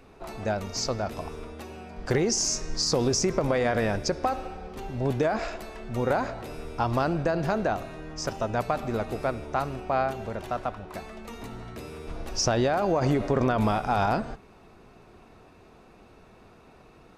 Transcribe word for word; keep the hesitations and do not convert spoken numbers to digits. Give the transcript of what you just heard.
dan sedekah. Kris, solusi pembayaran yang cepat, mudah, murah, aman dan handal, serta dapat dilakukan tanpa bertatap muka. Saya Wahyu Purnama A.